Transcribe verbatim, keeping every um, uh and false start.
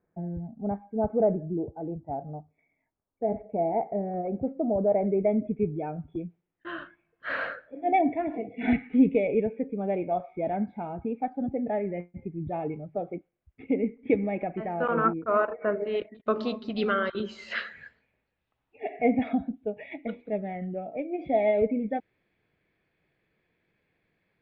un, una sfumatura di blu all'interno, perché eh, in questo modo rende i denti più bianchi. E non è un caso, infatti, che i rossetti magari rossi, aranciati, facciano sembrare i denti più gialli. Non so se ti è mai Me ne capitato sono di... accorta, sì, tipo chicchi di mais. Esatto, è tremendo. E invece utilizzare